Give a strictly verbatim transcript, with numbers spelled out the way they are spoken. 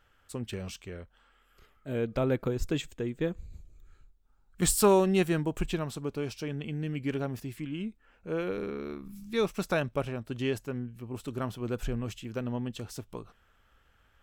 są ciężkie. E, daleko jesteś w Dave'ie? Wiesz co, nie wiem, bo przecieram sobie to jeszcze in, innymi gierkami w tej chwili. E, ja już przestałem patrzeć na to, gdzie jestem, po prostu gram sobie dla przyjemności i w danym momencie chcę... Po...